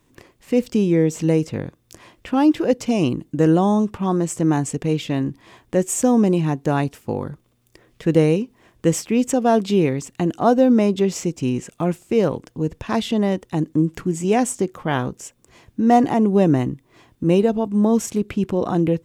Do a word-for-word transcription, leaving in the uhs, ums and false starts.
Fifty years later, trying to attain the long-promised emancipation that so many had died for. Today, the streets of Algiers and other major cities are filled with passionate and enthusiastic crowds, men and women, made up of mostly people under